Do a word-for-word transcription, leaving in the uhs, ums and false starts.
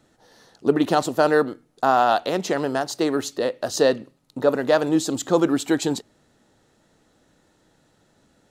Liberty Counsel founder uh, and chairman Matt Staver st- uh, said Governor Gavin Newsom's COVID restrictions